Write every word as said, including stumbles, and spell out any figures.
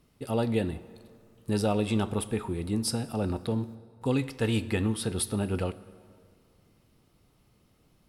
ale geny. Nezáleží na prospěchu jedince, ale na tom, kolik kterých genů se dostane do dalšího.